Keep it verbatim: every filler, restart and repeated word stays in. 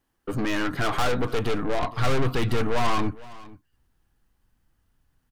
manner, kind of highlight what they did wrong, highlight what they did wrong,